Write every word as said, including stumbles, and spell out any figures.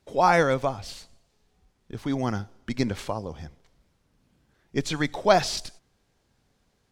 require of us if we want to begin to follow him. It's a request